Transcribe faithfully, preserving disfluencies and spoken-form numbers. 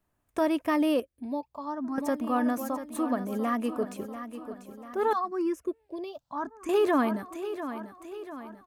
तरिकाले म कर बचत गर्न सक्छु भन्ने लागेको थियो, तर अब यसको कुनै अर्थै रहेन।